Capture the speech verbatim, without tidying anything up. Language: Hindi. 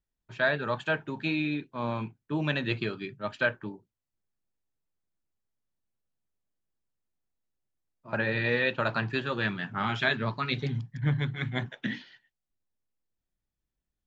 शायद रॉकस्टार टू की टू मैंने देखी होगी, रॉकस्टार टू। अरे थोड़ा कंफ्यूज हो गया मैं, हाँ शायद रॉको नहीं थी।